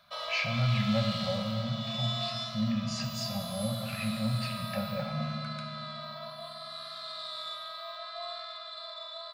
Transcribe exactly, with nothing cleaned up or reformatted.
Chemin du Malibon, trente mille sept cent vingt, Rivantes-les-Tavernes.